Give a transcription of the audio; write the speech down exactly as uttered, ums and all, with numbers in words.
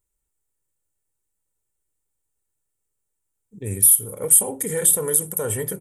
Isso. É só o que resta mesmo para a gente